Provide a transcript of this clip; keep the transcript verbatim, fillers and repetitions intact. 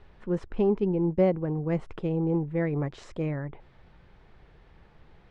was painting in bed when West came in very much scared.